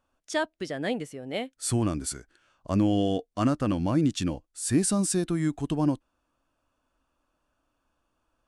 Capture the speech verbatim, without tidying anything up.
チャップじゃないんですよね。そうなんです。あのあなたの毎日の生産性という言葉の